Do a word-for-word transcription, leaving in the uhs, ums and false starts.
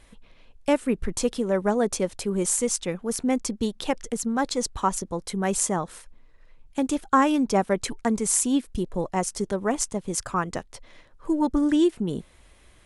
Every particular relative to his sister was meant to be kept as much as possible to myself. And if I endeavor to undeceive people as to the rest of his conduct, who will believe me?